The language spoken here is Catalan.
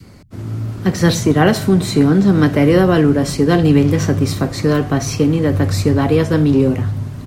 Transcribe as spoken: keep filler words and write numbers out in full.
Exercirà les funcions en matèria de valoració del nivell de satisfacció del pacient i detecció d'àrees de millora.